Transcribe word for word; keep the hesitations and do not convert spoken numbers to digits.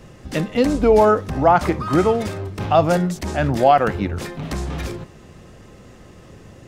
an indoor rocket griddle, oven, and water heater.